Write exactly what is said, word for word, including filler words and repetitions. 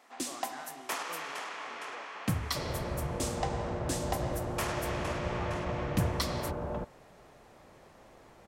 ก่อนหน้านี้ก็มี